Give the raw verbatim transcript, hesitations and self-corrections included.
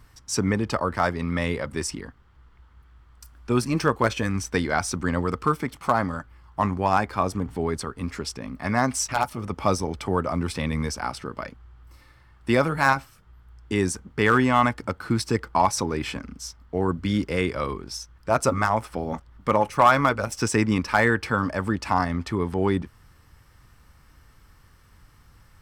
submitted to arXiv in May of this year. Those intro questions that you asked Sabrina were the perfect primer on why cosmic voids are interesting, and that's half of the puzzle toward understanding this astrobite. The other half is baryonic acoustic oscillations, or B A Os. That's a mouthful, but I'll try my best to say the entire term every time to avoid